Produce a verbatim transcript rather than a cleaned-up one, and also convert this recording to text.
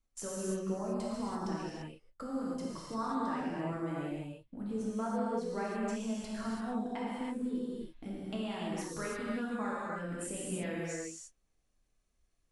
So he was going to Klondike, going to Klondike, Norme, when his mother was writing to him to come home every week, and Anne was breaking her heart for him at Saint Mary's.